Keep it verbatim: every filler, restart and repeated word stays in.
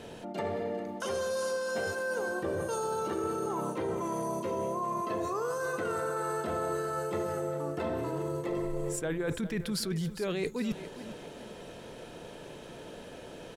Salut à toutes et tous, auditeurs et auditeurs.